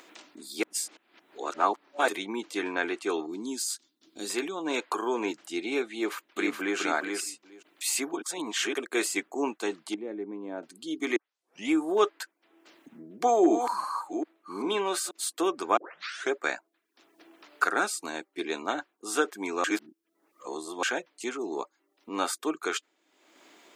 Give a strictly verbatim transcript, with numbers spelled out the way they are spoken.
Яс. Он стремительно летел вниз, зеленые кроны деревьев приближались. Всего несколько секунд отделяли меня от гибели, и вот... Бух! Минус сто два хп. Красная пелена затмила жизнь. Возвышать тяжело, настолько, что